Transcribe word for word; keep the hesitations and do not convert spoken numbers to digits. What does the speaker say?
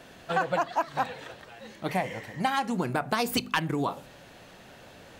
โอเคโอเคน่าดูเหมือนแบบได้สิบอันรัว